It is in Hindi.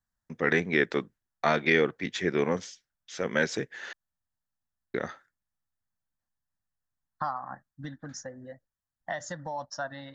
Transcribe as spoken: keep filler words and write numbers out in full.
पढ़ेंगे तो आगे और पीछे दोनों स- समय से। हाँ बिल्कुल सही है। ऐसे बहुत सारे